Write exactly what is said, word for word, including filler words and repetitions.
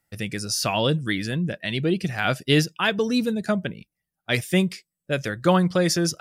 I think is a solid reason that anybody could have, is I believe in the company. I think that they're going places.